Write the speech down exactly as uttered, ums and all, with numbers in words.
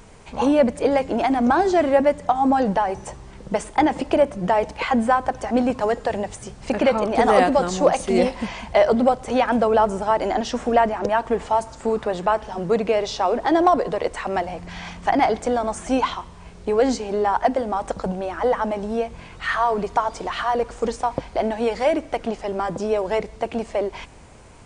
هي بتقلك اني انا ما جربت اعمل دايت، بس انا فكره الدايت بحد ذاتها بتعمل لي توتر نفسي، فكره اني انا اضبط شو اكلي، اضبط هي عندها اولاد صغار، اني انا اشوف اولادي عم ياكلوا الفاست فود، وجبات الهمبرجر الشاور، انا ما بقدر اتحمل هيك. فانا قلت لها نصيحه بوجه الله قبل ما تقدمي على العمليه، حاولي تعطي لحالك فرصه، لانه هي غير التكلفه الماديه وغير التكلفه